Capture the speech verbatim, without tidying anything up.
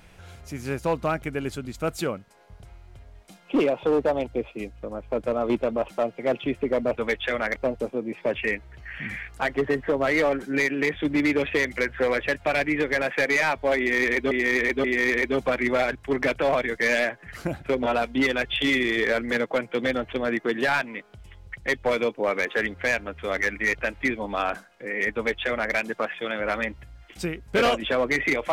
si sei tolto anche delle soddisfazioni. Sì, assolutamente sì, insomma è stata una vita abbastanza calcistica dove c'è una abbastanza soddisfacente, mm. anche se insomma io le, le suddivido sempre, insomma c'è il paradiso che è la Serie A, poi e, e, e, e dopo arriva il purgatorio che è insomma la B e la C, almeno quantomeno insomma di quegli anni, e poi dopo vabbè c'è l'inferno insomma che è il dilettantismo, ma eh, dove c'è una grande passione veramente. Sì, però... però diciamo che sì, ho fatto